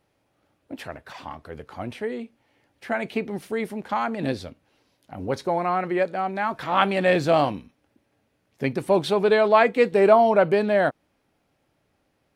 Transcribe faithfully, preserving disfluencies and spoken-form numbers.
We're trying to conquer the country. We're trying to keep them free from communism. And what's going on in Vietnam now? Communism. Think the folks over there like it? They don't. I've been there.